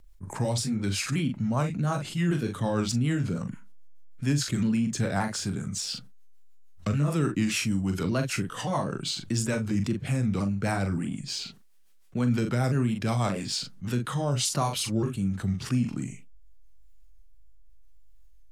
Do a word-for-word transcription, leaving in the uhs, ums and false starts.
crossing the street might not hear the cars near them. This can lead to accidents. Another issue with electric cars is that they depend on batteries. When the battery dies, the car stops working completely.